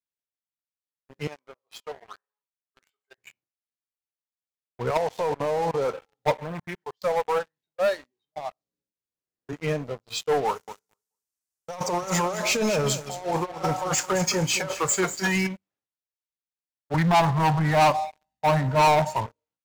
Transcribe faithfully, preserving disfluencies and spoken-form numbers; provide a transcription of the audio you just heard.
the end of the story, crucifixion. We also know that what many people are celebrating today is not the end of the story. About the resurrection, as Paul wrote in First Corinthians chapter fifteen, we might as well be out playing golf or